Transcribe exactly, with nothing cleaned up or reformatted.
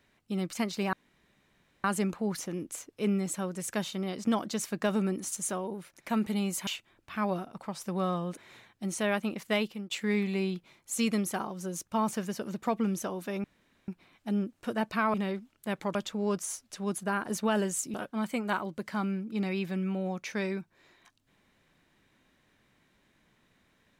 you know, potentially as important in this whole discussion. It's not just for governments to solve. Companies have power across the world. And so I think if they can truly see themselves as part of the sort of the problem solving and put their power, you know, their product towards towards that as well as, you know, and I think that will become, you know, even more true.